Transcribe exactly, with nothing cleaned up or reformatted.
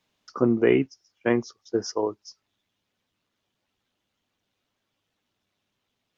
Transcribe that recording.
It conveyed the strength of their thoughts.